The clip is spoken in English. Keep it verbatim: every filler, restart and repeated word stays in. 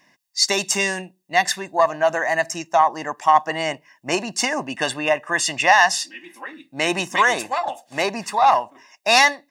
Stay tuned. Next week, we'll have another N F T thought leader popping in. Maybe two, because we had Chris and Jess. Maybe three. Maybe three. Maybe twelve. Maybe twelve. And